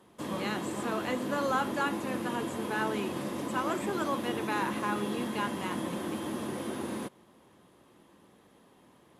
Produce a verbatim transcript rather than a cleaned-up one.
Yes. So, as the love doctor of the Hudson Valley, tell us a little bit about how you got that nickname.